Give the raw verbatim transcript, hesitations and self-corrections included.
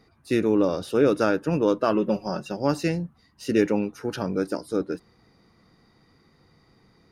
记录了所有在中国大陆动画小花仙系列中出场的角色的